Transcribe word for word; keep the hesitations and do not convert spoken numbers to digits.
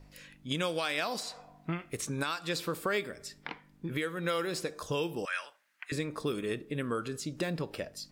You know why else? Hmm. It's not just for fragrance. Have you ever noticed that clove oil is included in emergency dental kits?